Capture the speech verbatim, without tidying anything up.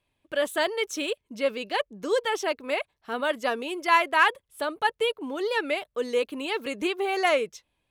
प्रसन्न छी जे विगत दू दशकमे हमर जमीन जायदाद सम्पत्तिक मूल्यमे उल्लेखनीय वृद्धि भेल अछि।